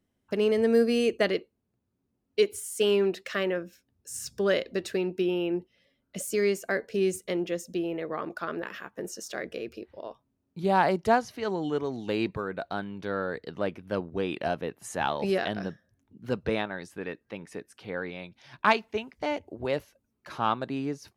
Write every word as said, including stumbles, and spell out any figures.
happening in the movie that it it seemed kind of split between being a serious art piece and just being a rom-com that happens to star gay people. Yeah, it does feel a little labored under like the weight of itself yeah. and the the banners that it thinks it's carrying. I think that with comedies